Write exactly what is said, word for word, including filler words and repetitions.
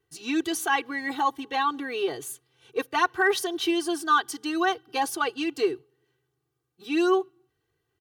You decide where your healthy boundary is. If that person chooses not to do it, guess what you do? You